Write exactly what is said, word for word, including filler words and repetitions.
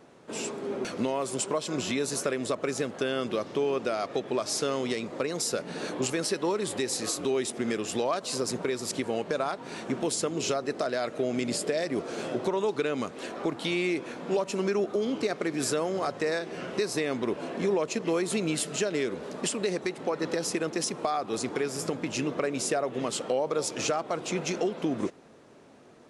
Nós, nos próximos dias, estaremos apresentando a toda a população e a imprensa os vencedores desses dois primeiros lotes, as empresas que vão operar, e possamos já detalhar com o Ministério o cronograma, porque o lote número um tem a previsão até dezembro e o lote dois, o início de janeiro. Isso, de repente, pode até ser antecipado. As empresas estão pedindo para iniciar algumas obras já a partir de outubro.